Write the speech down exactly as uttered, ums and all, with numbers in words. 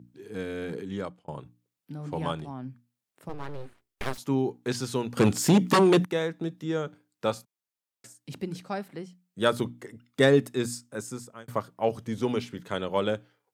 äh, Liaporn. No For Liaporn. Money. For money. Hast du, ist es so ein Prinzipding mit Geld mit dir, dass ich bin nicht käuflich? Ja, so G- Geld ist, es ist einfach, auch die Summe spielt keine Rolle.